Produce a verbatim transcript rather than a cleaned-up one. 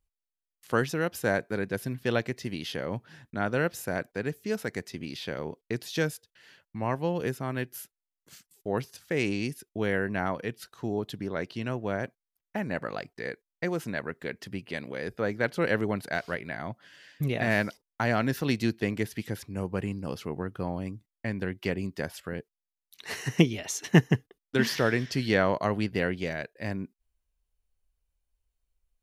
First, they're upset that it doesn't feel like a T V show. Now they're upset that it feels like a T V show. It's just Marvel is on its fourth phase where now it's cool to be like, you know what? I never liked it. It was never good to begin with. Like, that's where everyone's at right now. Yeah. And I honestly do think it's because nobody knows where we're going and they're getting desperate. Yes. They're starting to yell, are we there yet? And